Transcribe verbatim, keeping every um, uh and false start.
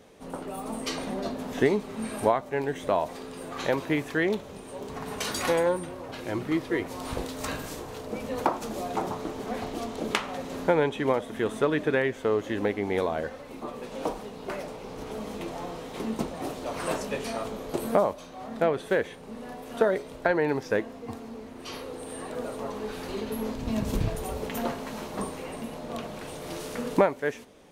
See? Walked in her stall. M P three and M P three. And then she wants to feel silly today, so she's making me a liar. That's fish, huh? Oh, that was fish. Sorry, I made a mistake. Come on, fish.